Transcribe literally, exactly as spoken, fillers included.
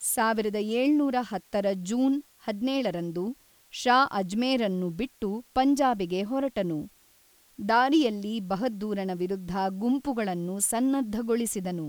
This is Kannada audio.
ಸಾವಿರದ ಏಳುನೂರ ಹತ್ತರ ಜೂನ್ ಹದಿನೇಳರಂದು ಷಾ ಅಜ್ಮೇರನ್ನು ಬಿಟ್ಟು ಪಂಜಾಬಿಗೆ ಹೊರಟನು, ದಾರಿಯಲ್ಲಿ ಬಹದ್ದೂರನ ವಿರುದ್ಧ ಗುಂಪುಗಳನ್ನು ಸನ್ನದ್ಧಗೊಳಿಸಿದನು.